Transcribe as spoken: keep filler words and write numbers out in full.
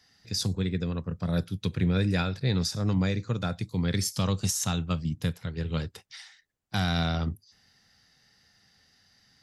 che sono quelli che devono preparare tutto prima degli altri e non saranno mai ricordati come il ristoro che salva vite, tra virgolette. Uh,